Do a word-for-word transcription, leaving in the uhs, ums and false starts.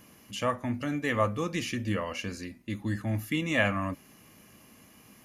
Già comprendeva dodici diocesi, i cui confini erano